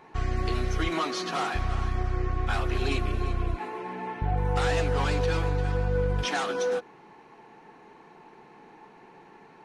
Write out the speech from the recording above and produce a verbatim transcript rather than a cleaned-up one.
In three months' time, I'll be leaving. I am going to challenge them.